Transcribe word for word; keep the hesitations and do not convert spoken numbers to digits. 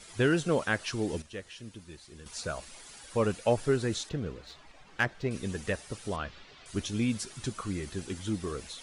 There is no actual objection to this in itself, for it offers a stimulus, acting in the depth of life, which leads to creative exuberance.